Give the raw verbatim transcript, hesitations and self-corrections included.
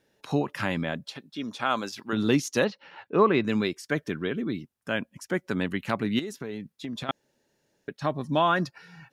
report came out. Ch- Jim Chalmers released it earlier than we expected, really. We don't expect them every couple of years, but Jim Chalmers at top of mind.